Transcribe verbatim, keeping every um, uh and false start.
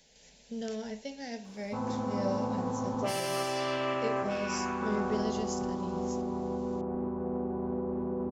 No, I think I have a very clear answer to this. It was my religious studies.